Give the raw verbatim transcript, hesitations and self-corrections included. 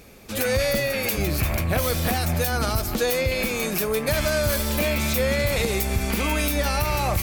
And we pass down our stains, and we never can shake who we are.